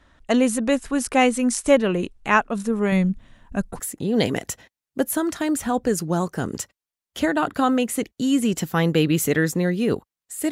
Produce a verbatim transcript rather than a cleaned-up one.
Elizabeth was gazing steadily out of the room. A you name it. But sometimes help is welcomed. Care dot com makes it easy to find babysitters near you.